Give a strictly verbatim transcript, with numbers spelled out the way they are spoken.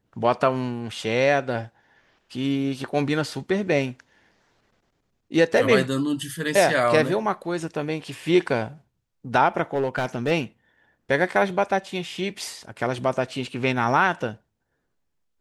Bota um cheddar que, que combina super bem. E até Já vai mesmo, dando um é, diferencial, quer ver né? uma coisa também que fica, dá pra colocar também? Pega aquelas batatinhas chips, aquelas batatinhas que vem na lata,